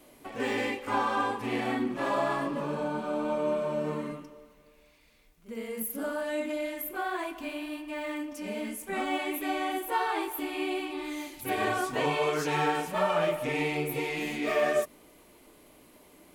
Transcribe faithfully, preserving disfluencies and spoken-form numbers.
They called him the Lord. This Lord is my King, and his praises I sing. This Lord is my King, he is